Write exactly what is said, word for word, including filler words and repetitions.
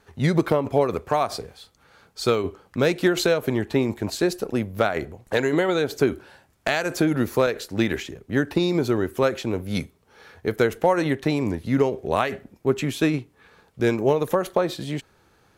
You become part of the process. So make yourself and your team consistently valuable. And remember this too, attitude reflects leadership. Your team is a reflection of you. If there's part of your team that you don't like what you see, then one of the first places you